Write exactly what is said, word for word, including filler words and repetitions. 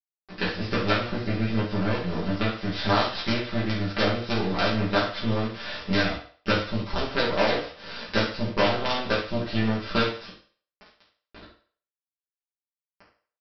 Das ist doch langfristig nicht mehr zu halten. Und du sagst, ein Schaf steht für dieses Ganze, um eigene Saftschnurren. Ja, das tut Kofeld auf, das tut Baumann, das tut Clemens Fritz.